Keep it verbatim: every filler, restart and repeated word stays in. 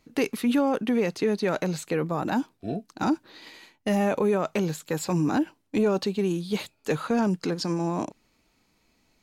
Det, för jag, du vet ju att jag älskar att bada. Mm. Ja. Eh, och jag älskar sommar. Jag tycker det är jätteskönt liksom att